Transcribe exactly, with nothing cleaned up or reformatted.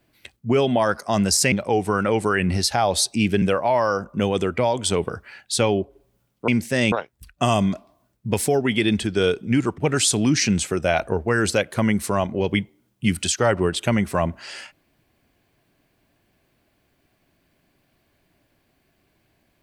will mark on the same over and over in his house, even there are no other dogs over. So same thing. Right. Um, before we get into the neuter, what are solutions for that, or where is that coming from? Well, we you've described where it's coming from.